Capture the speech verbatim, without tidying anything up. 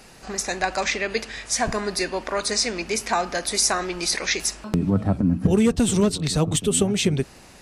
ორი ათას რვა წლის აგვისტოს ომის შემდეგ